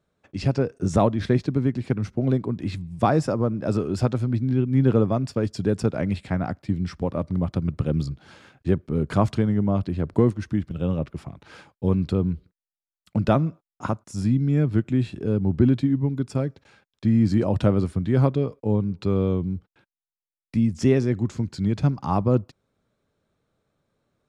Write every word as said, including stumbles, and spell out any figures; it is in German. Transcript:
Ich hatte sau die schlechte Beweglichkeit im Sprunggelenk und ich weiß aber, also es hatte für mich nie, nie eine Relevanz, weil ich zu der Zeit eigentlich keine aktiven Sportarten gemacht habe mit Bremsen. Ich habe äh, Krafttraining gemacht, ich habe Golf gespielt, ich bin Rennrad gefahren. Und, ähm, und dann hat sie mir wirklich äh, Mobility-Übungen gezeigt, die sie auch teilweise von dir hatte und ähm, die sehr, sehr gut funktioniert haben, aber